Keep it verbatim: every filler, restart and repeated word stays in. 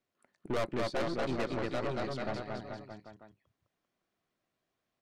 Lo apresaron y deportaron a España.